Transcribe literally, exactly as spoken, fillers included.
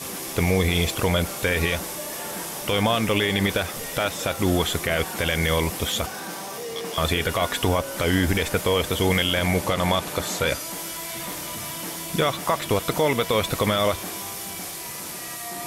muihin instrumentteihin. Ja toi mandoliini, mitä tässä duossa käyttelen, niin on ollut tossa on siitä kaksituhattayksitoista suunnilleen mukana matkassa. Ja, ja kaksituhattakolmetoista, kun me alettiin